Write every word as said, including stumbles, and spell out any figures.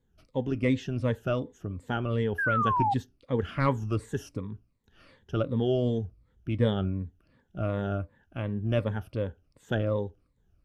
obligations I felt from family or friends, I could just, I would have the system to let them all be done uh, and never have to fail